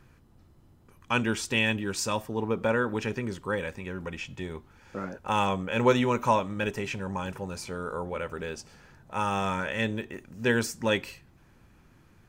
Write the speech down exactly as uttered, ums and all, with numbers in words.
understand yourself a little bit better, which I think is great. I think everybody should do. Right. Um, and whether you want to call it meditation or mindfulness or, or whatever it is. Uh, and it, there's like,